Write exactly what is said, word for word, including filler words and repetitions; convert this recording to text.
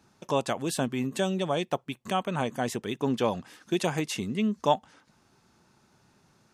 一個集會上邊將一位特別嘉賓係介紹俾公眾，佢就係前英國